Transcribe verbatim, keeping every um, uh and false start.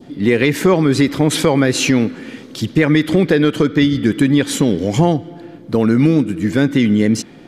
Les réformes et transformations qui permettront à notre pays de tenir son rang dans le monde du vingt et unième siècle